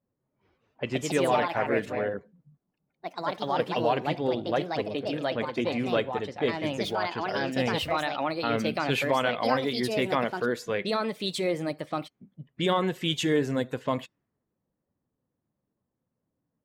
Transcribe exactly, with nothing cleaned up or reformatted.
I did, I did see, see a lot, lot of coverage where, where like a lot of people, a lot of people, a lot of people like, like, like they do like, like they do like that it's big. They watch it. Shivana, I want to get your take on it first. Shivana, I want to get your take on it first. Like beyond the features and like the function. Beyond the features and like the function.